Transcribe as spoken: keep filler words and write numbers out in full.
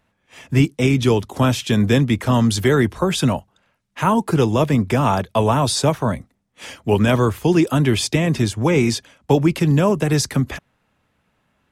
The age-old question then becomes very personal. How could a loving God allow suffering? We'll never fully understand His ways, but we can know that His compassion